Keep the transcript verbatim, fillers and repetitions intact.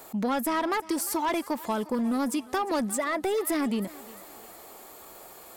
बजारमा त्यो सडेको फलको नजिक त म जाँदै जाँदिन।